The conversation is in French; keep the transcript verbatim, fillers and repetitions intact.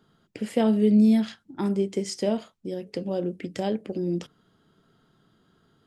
On peut faire venir un des testeurs directement à l'hôpital pour montrer.